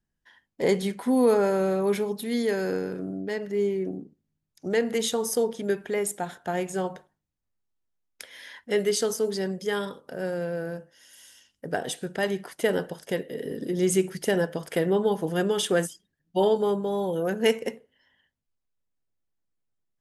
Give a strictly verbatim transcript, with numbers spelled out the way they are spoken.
Et du coup, euh, aujourd'hui, euh, même des, même des chansons qui me plaisent, par, par exemple, même des chansons que j'aime bien, euh, eh ben, je peux pas l'écouter à n'importe quel, euh, les écouter à n'importe quel moment. Il faut vraiment choisir le bon moment. Ouais, ouais.